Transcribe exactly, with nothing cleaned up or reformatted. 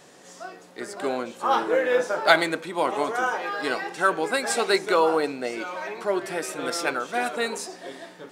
is going through, I mean, the people are going through, you know, terrible things, so they go and they protest in the center of Athens.